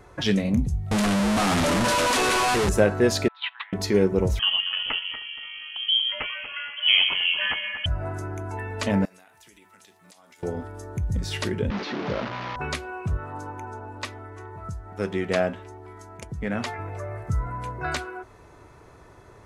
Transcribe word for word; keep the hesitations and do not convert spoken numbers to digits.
imagining in my mind is that this gets to a little th and then that three D printed module is screwed into the the doodad, you know?